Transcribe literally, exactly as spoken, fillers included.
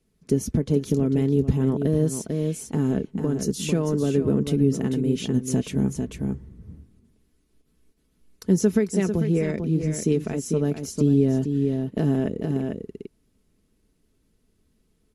this particular menu panel is, uh, once it's shown, whether we want to use animation, et cetera, et cetera. And so, for example, so for here example, you can see if I select the, uh, uh, uh,